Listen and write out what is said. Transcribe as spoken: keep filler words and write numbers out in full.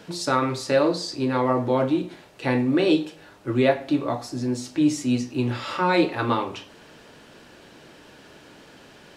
Some cells in our body can make reactive oxygen species in high amount.